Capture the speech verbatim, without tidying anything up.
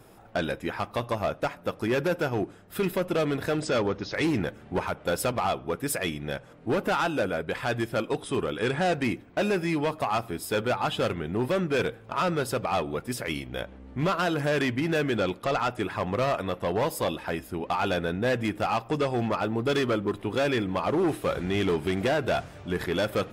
التي حققها تحت قيادته في الفترة من خمسة وتسعين وحتى سبعة وتسعين، وتعلل بحادث الأقصر الإرهابي الذي وقع في السابع عشر من نوفمبر عام سبعة وتسعين. مع الهاربين من القلعة الحمراء نتواصل، حيث أعلن النادي تعاقده مع المدرب البرتغالي المعروف نيلو فينجادا لخلافة